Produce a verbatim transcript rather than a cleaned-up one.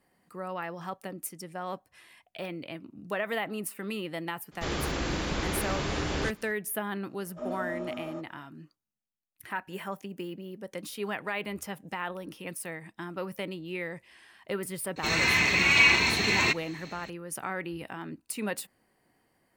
grow. I will help them to develop, and, and whatever that means for me, then that's what that means for me. And so her third son was born, and um, happy, healthy baby. But then she went right into battling cancer. Um, but within a year, it was just a battle that she could not, she could not win. Her body was already um, too much